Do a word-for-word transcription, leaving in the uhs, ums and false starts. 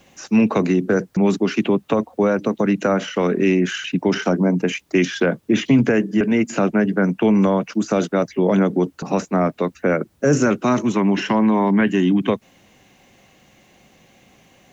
munkagépet mozgósítottak eltakarításra és higosságmentesítésre, és mintegy négyszáznegyven tonna csúszásgátló anyagot használtak fel. Ezzel párhuzamosan a megyei utak